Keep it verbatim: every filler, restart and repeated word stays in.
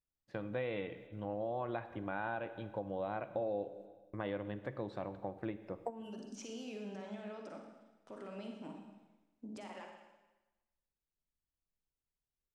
Opción de no lastimar, incomodar o mayormente causar un conflicto. Un, sí, un daño al otro, por lo mismo. Ya la